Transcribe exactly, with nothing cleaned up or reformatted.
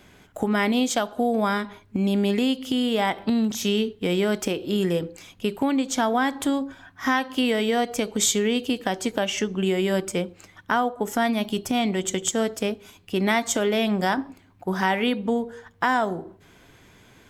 kumaanisha kuwa ni miliki ya nchi yoyote ile, kikundi cha watu, haki yoyote kushiriki katika shughuli yoyote au kufanya kitendo chochote kinacholenga kuharibu au